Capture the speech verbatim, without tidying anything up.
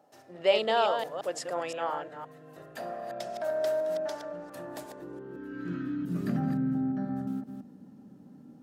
They know what's going on.